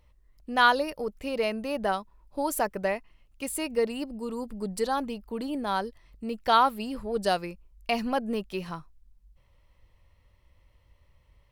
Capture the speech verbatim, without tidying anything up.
ਨਾਲੇ ਉੱਥੇ ਰਹਿੰਦੇ ਦਾ ਹੋ ਸਕਦੈ ਕਿਸੇ ਗਰੀਬ-ਗਰੂਬ ਗੁੱਜਰਾਂ ਦੀ ਕੁੜੀ ਨਾਲ ਨਿਕਾਹ ਵੀ ਹੋ ਜਾਵੇ, ਅਹਿਮਦ ਨੇ ਕਿਹਾ.